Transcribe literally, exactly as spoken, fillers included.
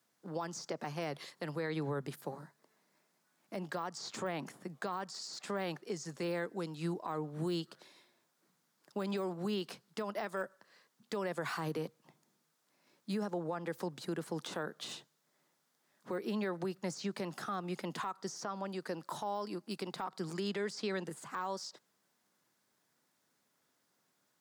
one step ahead than where you were before. And God's strength, God's strength is there when you are weak. When you're weak, don't ever, don't ever hide it. You have a wonderful, beautiful church where in your weakness, you can come, you can talk to someone, you can call, you, you can talk to leaders here in this house.